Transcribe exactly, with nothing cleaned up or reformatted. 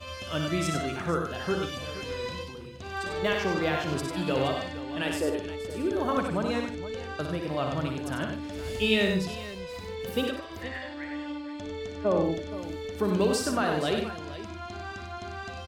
unreasonably hurt, that hurt me deeply. So my natural reaction was to ego up, and I said, do you know how much money I make? I was making a lot of money at the time. And think about it. So for most of my life,